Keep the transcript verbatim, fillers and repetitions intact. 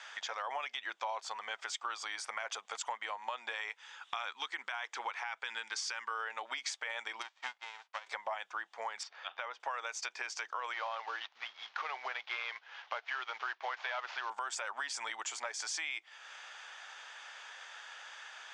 each other. I want to get your thoughts on the Memphis Grizzlies, the matchup that's going to be on Monday. Uh, looking back to what happened in December, in a week span, they lose two games by combined three points. That was part of that statistic early on where you, you couldn't win a game by fewer than three points. They obviously reversed that recently, which was nice to see.